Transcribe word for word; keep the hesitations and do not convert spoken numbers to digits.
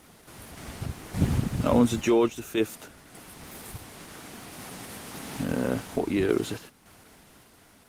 That one's a George the Fifth. Uh, what year is it?